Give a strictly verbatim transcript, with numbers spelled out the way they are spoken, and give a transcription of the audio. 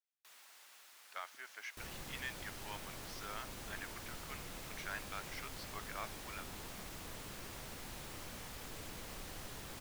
Dafür verspricht Ihnen Ihr Vormund Sir eine Unterkunft und scheinbaren Schutz vor Graf Ulla.